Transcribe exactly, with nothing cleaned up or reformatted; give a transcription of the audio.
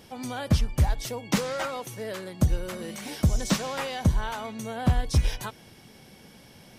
How much you got your girl feeling good. Wanna show you how much. How